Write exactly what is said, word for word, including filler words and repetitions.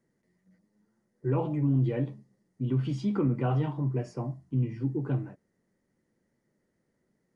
Lors du mondial, il officie comme gardien remplaçant et ne joue aucun match.